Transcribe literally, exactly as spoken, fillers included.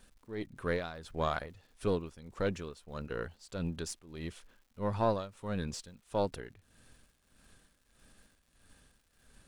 great grey eyes wide, filled with incredulous wonder, stunned disbelief. Norhala, for an instant, faltered.